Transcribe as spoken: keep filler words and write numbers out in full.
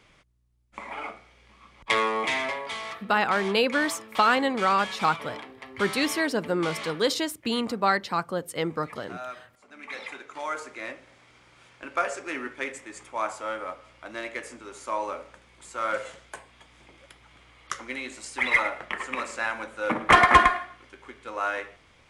By our neighbors, Fine and Raw Chocolate, producers of the most delicious bean-to-bar chocolates in Brooklyn. Uh, so then we get to the chorus again, and it basically repeats this twice over, and then it gets into the solo. So I'm going to use a similar similar sound with the with the quick delay.